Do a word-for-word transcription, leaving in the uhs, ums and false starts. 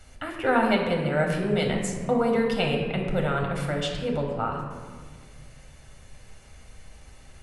After I had been there a few minutes, a waiter came and put on a fresh tablecloth.